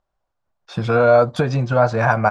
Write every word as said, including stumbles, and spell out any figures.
其实最近这段时间还蛮